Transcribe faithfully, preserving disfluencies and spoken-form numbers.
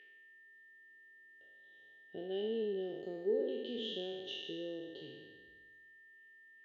анонимные алкоголики шаг четвертый